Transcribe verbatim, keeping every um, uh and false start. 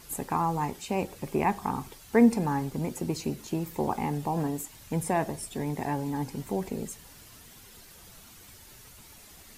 cigar-like shape of the aircraft bring to mind the Mitsubishi G four M bombers in service during the early nineteen forties.